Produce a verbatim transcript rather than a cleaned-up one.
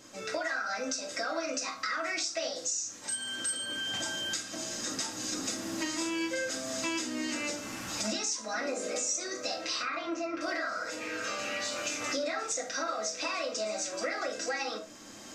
and put on to go into outer space. This one is the suit that Paddington put on. You don't suppose Paddington is really playing